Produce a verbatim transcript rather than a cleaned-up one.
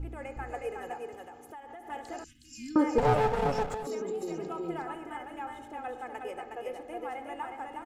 കണ്ടെത്തിയിരുന്നത്. സ്ഥലത്ത് ഹെലികോപ്റ്ററാണ് ഈ മരണ അവശിഷ്ടങ്ങൾ കണ്ടെത്തിയത്. പ്രദേശത്തെ മരങ്ങളെല്ലാം